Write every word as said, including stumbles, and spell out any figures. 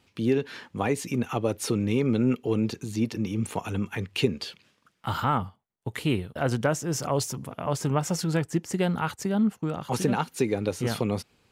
Spiel, weiß ihn aber zu nehmen und sieht in ihm vor allem ein Kind. Aha. Okay, also das ist aus, aus den, was hast du gesagt, siebzigern, achtzigern, früher achtzigern? Aus den achtzigern, das ist ja. von